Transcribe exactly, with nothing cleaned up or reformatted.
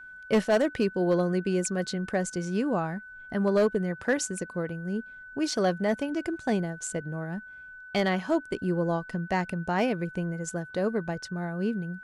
If other people will only be as much impressed as you are, and will open their purses accordingly, we shall have nothing to complain of," said Nora, "and I hope that you will all come back and buy everything that is left over by tomorrow evening."